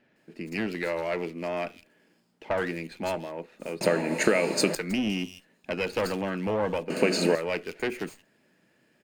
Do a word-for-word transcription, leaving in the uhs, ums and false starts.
fifteen years ago, I was not targeting smallmouth. I was targeting trout. So to me, as I started to learn more about the places where I like to fish,